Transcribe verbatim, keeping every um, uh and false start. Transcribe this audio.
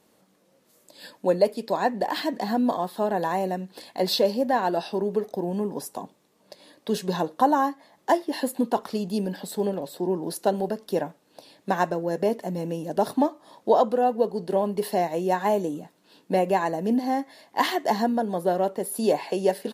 والتي تعد أحد أهم آثار العالم الشاهدة على حروب القرون الوسطى. تشبه القلعة أي حصن تقليدي من حصون العصور الوسطى المبكرة، مع بوابات أمامية ضخمة وأبراج وجدران دفاعية عالية، ما جعل منها أحد أهم المزارات السياحية في